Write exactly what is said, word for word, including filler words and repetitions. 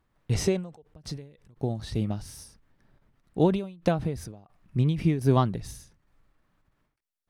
エスエムご パチで録音しています。オーディオインターフェースはミニフューズワンです。